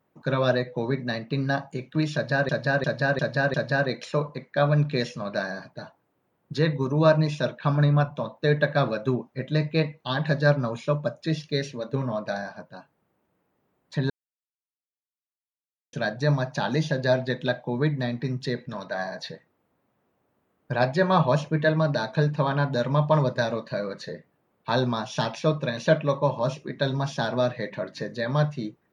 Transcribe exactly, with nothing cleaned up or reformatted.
શુક્રવારે કોવિડ નાઇન્ટીનના એકવીસ હજાર હજાર હજાર હજાર હજાર એકસો એકાવન કેસ નોંધાયા હતા, જે ગુરુવારની સરખામણીમાં તોતેર ટકા વધુ એટલે કે આઠ હજાર નવસો પચીસ કેસ વધુ નોંધાયા હતા. રાજ્યમાં ચાલીસ હજાર જેટલા કોવિડ નાઇન્ટીન ચેપ નોંધાયા છે. રાજ્યમાં હોસ્પિટલમાં દાખલ થવાના દરમાં પણ વધારો થયો છે. હાલમાં સાતસો ત્રેસઠ લોકો હોસ્પિટલમાં સારવાર હેઠળ છે, જેમાંથી